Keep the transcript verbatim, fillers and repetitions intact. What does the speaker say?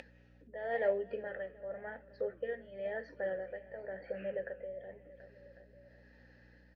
Dada la última reforma, surgieron ideas para la restauración de la catedral.